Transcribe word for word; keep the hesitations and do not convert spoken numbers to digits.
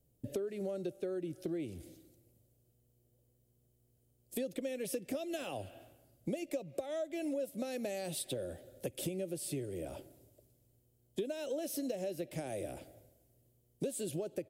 thirty-one to thirty-three. Field commander said, "Come now, make a bargain with my master, the king of Assyria. Do not listen to Hezekiah. This is what the